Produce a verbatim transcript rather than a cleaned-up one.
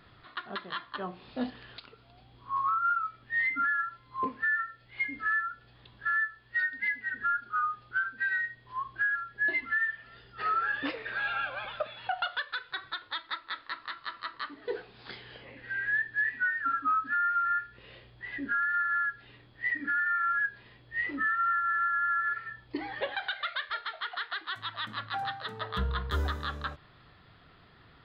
Okay, go.